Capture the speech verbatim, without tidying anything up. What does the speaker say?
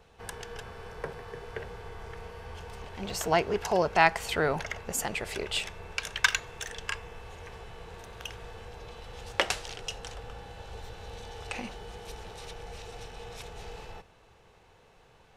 And just lightly pull it back through the centrifuge.